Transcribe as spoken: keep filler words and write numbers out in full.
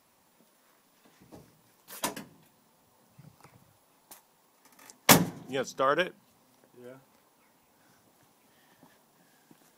You gonna start it? Yeah.